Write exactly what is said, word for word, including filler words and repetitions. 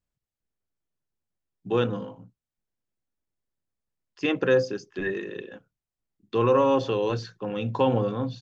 Bueno, siempre es este doloroso, es como incómodo, ¿no?